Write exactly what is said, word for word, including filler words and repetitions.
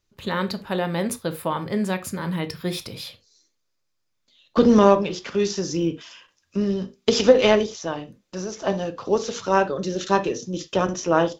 Geplante Parlamentsreform in Sachsen-Anhalt richtig? Guten Morgen, ich grüße Sie. Ich will ehrlich sein. Das ist eine große Frage und diese Frage ist nicht ganz leicht